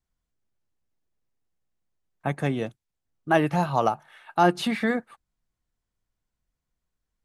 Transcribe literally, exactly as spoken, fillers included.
还可以，那就太好了啊。其实